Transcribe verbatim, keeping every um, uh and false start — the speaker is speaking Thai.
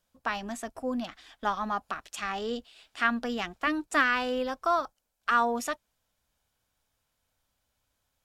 ไปเมื่อสักครู่เนี่ยลองเอามาปรับใช้ทำไปอย่างตั้งใจแล้วก็เอาสัก